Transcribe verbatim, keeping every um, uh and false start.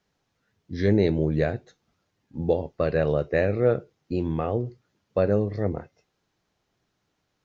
Gener mullat, bo per a la terra i mal per al ramat.